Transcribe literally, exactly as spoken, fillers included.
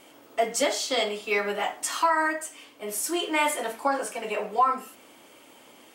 addition here with that tart and sweetness, and of course it's going to get warm